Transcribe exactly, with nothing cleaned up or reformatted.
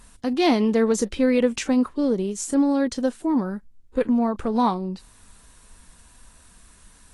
Again, there was a period of tranquility similar to the former, but more prolonged.